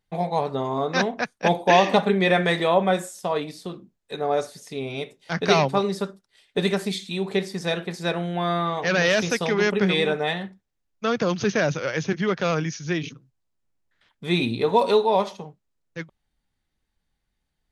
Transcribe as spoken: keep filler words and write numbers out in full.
concordando. Concordo que a primeira é melhor, mas só isso não é suficiente. Ah, Eu tenho, calma. falando nisso, eu eu tenho que assistir o que eles fizeram, que eles fizeram uma, Era uma essa que extensão eu do ia primeira, perguntar. né? Não, então, não sei se é essa. Eh, Você viu aquela Alicization? Vi, eu, go- eu gosto.